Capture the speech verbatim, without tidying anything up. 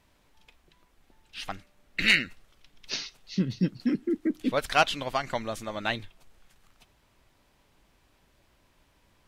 Schwann. Ich wollte es gerade schon drauf ankommen lassen, aber nein.